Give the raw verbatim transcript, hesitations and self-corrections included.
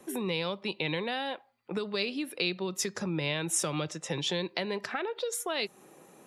nailed the internet. The way he's able to command so much attention and then kind of just like